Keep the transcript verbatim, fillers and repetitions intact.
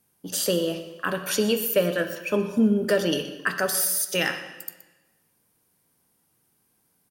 lle ar y prif ffyrdd rhwng Hwngari ac Awstria.